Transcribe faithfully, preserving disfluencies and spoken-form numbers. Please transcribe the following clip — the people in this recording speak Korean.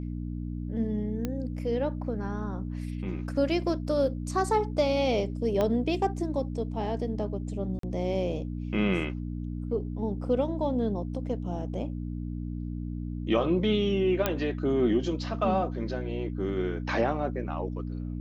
음 그렇구나. 음. 그리고 또 차 살 때 그 연비 같은 것도 봐야 된다고 들었는데 음. 그 어 그런 거는 어떻게 봐야 돼? 연비가 인제 그 요즘 차가 음. 굉장히 그 다양하게 나오거든.